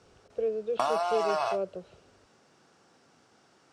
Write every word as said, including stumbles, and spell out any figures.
Предыдущая серия сватов.